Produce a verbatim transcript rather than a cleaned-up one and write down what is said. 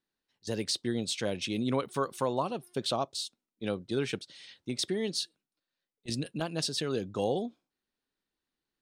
is that experience strategy. And you know what, for, for a lot of fixed ops, you know, dealerships, the experience is n- not necessarily a goal.